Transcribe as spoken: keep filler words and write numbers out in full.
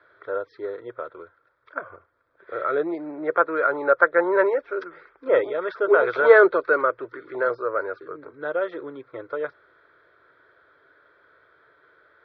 deklaracje nie padły. Aha. Ale nie, nie padły ani na tak, ani na nie? Czy nie, ja myślę tak, że... Uniknięto tematu finansowania sportu. Na razie uniknięto. Ja